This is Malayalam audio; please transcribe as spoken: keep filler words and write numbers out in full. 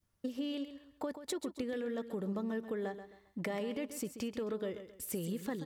ഡൽഹിയിൽ കൊച്ചുകുട്ടികളുള്ള കുടുംബങ്ങൾക്കുള്ള ഗൈഡഡ് സിറ്റി ടൂറുകൾ സേഫ് അല്ല.